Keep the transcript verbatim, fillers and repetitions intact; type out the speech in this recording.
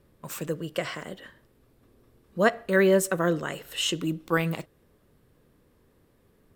for the week ahead? What areas of our life should we bring